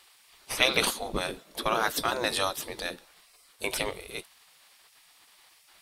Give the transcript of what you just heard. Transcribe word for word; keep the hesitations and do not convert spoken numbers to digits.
خیلی خوبه، تو رو حتما نجات میده. این که